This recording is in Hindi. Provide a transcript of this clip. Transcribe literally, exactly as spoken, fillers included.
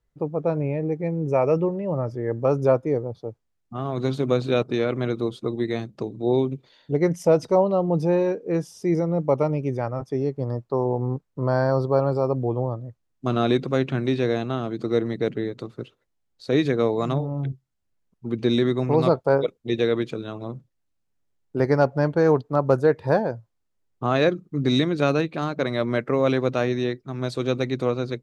तो पता नहीं है, लेकिन ज्यादा दूर नहीं होना चाहिए, बस जाती है वैसे। हाँ उधर से बस जाती है यार, मेरे दोस्त लोग भी गए हैं तो वो। लेकिन सच कहूँ ना, मुझे इस सीजन में पता नहीं कि जाना चाहिए कि नहीं, तो म- मैं उस बारे में ज्यादा बोलूंगा नहीं। मनाली तो भाई ठंडी जगह है ना, अभी तो गर्मी कर रही है तो फिर सही जगह होगा ना वो। हम्म, अभी दिल्ली भी घूम हो लूंगा, सकता है। ठंडी जगह भी चल जाऊंगा। लेकिन अपने पे उतना बजट है? हाँ यार, दिल्ली में ज्यादा ही कहाँ करेंगे, अब मेट्रो वाले बता ही दिए, अब मैं सोचा था कि थोड़ा सा